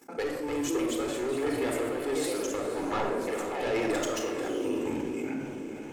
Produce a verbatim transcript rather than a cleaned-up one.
Παίχνει στο Ιστάσιο διάφορα και τέλος πάντων κομμάτια διαφορετικά είδη, ας πούμε, στο μυαλό.